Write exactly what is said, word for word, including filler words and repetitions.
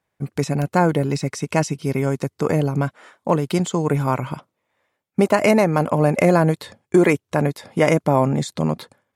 Kymppisenä täydelliseksi käsikirjoitettu elämä olikin suuri harha. Mitä enemmän olen elänyt, yrittänyt ja epäonnistunut,